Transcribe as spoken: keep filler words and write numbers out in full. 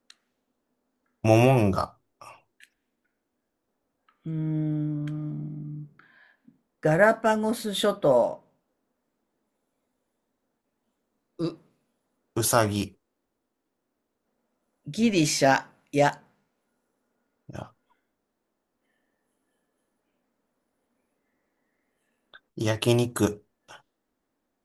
モモンガ。うーん。ガラパゴス諸島。う、ウサギ。ギリシャ、や、や、焼肉。